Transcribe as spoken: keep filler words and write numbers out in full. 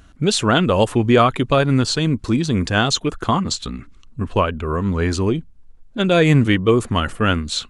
"Miss Randolph will be occupied in the same pleasing task with Coniston," replied Durham lazily, "and I envy both my friends.